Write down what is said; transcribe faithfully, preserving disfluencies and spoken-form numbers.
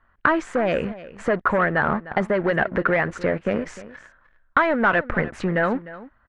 "I say," said Coronel, as they went up the grand staircase, "I am not a prince, you know.